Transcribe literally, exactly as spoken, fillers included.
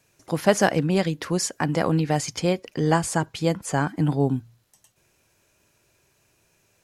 Professor Emeritus an der Universität La Sapienza in Rom.